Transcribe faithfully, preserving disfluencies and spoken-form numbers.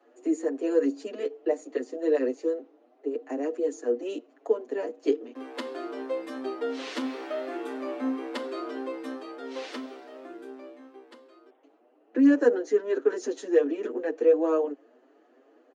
En Santiago de Chile, la situación de la agresión de Arabia Saudí contra Yemen. Riad anunció el miércoles ocho de abril una tregua a un